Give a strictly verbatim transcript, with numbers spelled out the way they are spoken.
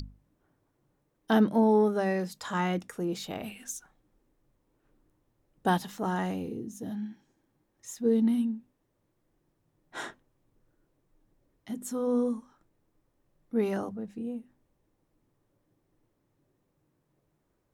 I'm all those tired cliches. Butterflies and swooning. It's all real with you.